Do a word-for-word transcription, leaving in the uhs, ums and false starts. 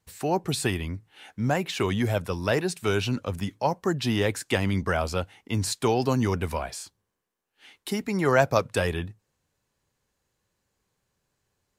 Before proceeding, make sure you have the latest version of the Opera G X gaming browser installed on your device. Keeping your app updated